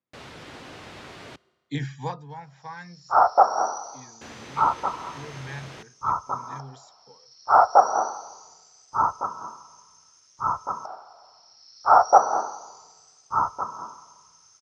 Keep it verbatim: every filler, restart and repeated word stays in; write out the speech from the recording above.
If what one finds is unique to pure matter, it will never spoil.